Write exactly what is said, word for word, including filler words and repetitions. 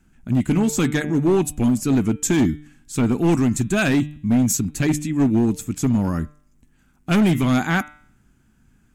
And you can also get rewards points delivered too, so that ordering today means some tasty rewards for tomorrow. Only via app